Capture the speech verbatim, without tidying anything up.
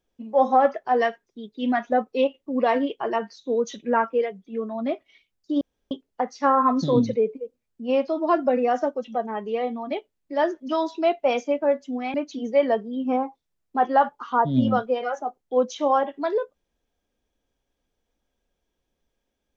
बहुत अलग थी कि मतलब एक पूरा ही अलग सोच ला के रख दी उन्होंने कि अच्छा हम सोच हम्म। रहे थे, ये तो बहुत बढ़िया सा कुछ बना दिया इन्होंने। प्लस जो उसमें पैसे खर्च हुए हैं, चीजें लगी हैं, मतलब हाथी हम्म। वगैरह सब कुछ, और मतलब